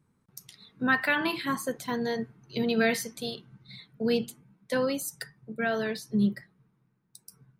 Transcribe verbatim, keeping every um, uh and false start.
McCartney has attended university with Toews brothers Nick.